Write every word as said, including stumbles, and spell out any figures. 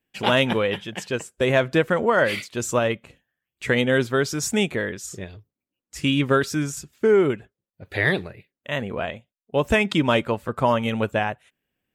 language. It's just they have different words, just like trainers versus sneakers. Yeah. Tea versus food. Apparently. Anyway. Well, thank you, Michael, for calling in with that.